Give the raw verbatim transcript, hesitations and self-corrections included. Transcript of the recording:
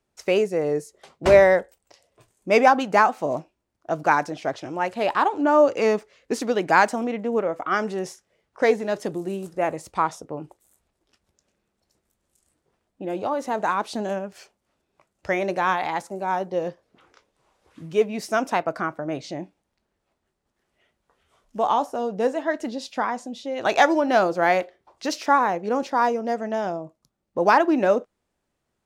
phases where maybe I'll be doubtful of God's instruction. I'm like, hey, I don't know if this is really God telling me to do it or if I'm just crazy enough to believe that it's possible. You know, you always have the option of praying to God, asking God to give you some type of confirmation. But also, does it hurt to just try some shit? Like everyone knows, right? Just try. If you don't try, you'll never know. But why do we know